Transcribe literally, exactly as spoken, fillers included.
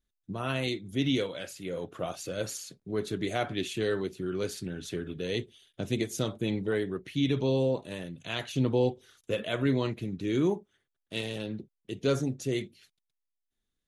my video S E O process, which I'd be happy to share with your listeners here today. I think it's something very repeatable and actionable that everyone can do. And it doesn't take